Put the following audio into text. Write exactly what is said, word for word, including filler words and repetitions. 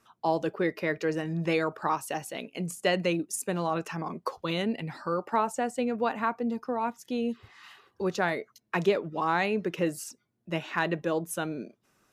all the queer characters and their processing. Instead, they spend a lot of time on Quinn and her processing of what happened to Karofsky, which I, I get why, because they had to build some